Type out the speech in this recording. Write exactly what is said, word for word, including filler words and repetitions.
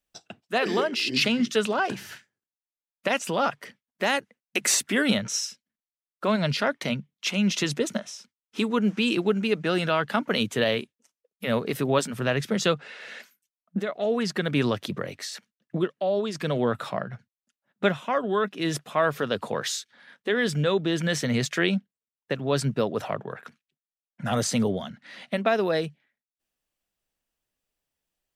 That lunch changed his life. That's luck. That experience going on Shark Tank changed his business. He wouldn't be, it wouldn't be a billion dollar company today, you know, if it wasn't for that experience. So there are always going to be lucky breaks. We're always going to work hard. But hard work is par for the course. There is no business in history that wasn't built with hard work. Not a single one. And by the way,